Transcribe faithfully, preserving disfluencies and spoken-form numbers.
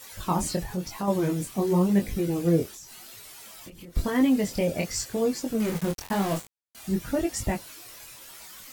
cost of hotel rooms along the Camino routes. If you're planning to stay exclusively in hotels, you could expect